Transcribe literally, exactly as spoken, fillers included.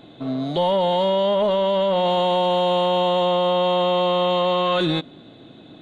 ضال